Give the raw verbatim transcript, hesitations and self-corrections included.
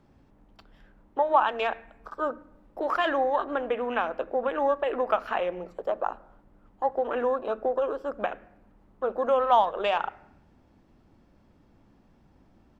เมื่อวานเนี้ยคือกูแค่รู้ว่ามันไปดูหนังแต่กูไม่รู้ว่าไปดูกับใครมึงเข้าใจปะพอกูมารู้อย่างเงี้ยกูก็รู้สึกแบบเหมือนกูโดนหลอกเลยอะ